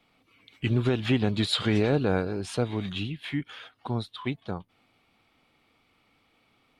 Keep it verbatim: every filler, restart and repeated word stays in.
Une nouvelle ville industrielle, Zavoljie, fut construite.